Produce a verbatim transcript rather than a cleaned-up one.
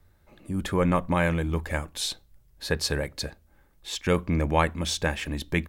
"You two are not my only lookouts," said Sir Ector, stroking the white moustache on his big